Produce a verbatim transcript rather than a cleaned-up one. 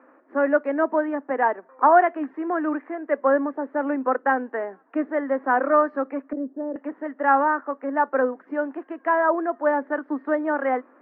Soy lo que no podía esperar. Ahora que hicimos lo urgente podemos hacer lo importante, que es el desarrollo, que es crecer, que es el trabajo, que es la producción, que es que cada uno pueda hacer su sueño real.